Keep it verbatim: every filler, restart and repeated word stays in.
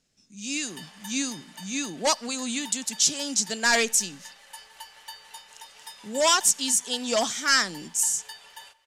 You, you, you. What will you do to change the narrative? What is in your hands?